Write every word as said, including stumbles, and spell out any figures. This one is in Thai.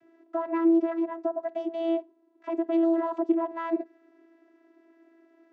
ก่อนหน้านี้เธอให้ทำตัวปกติดีใครจะไปรู้หรอเขาคิดแบบนั้น